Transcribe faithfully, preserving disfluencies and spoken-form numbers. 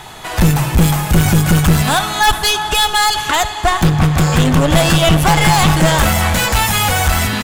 الله في الجمال حتى القليل الفرح ذا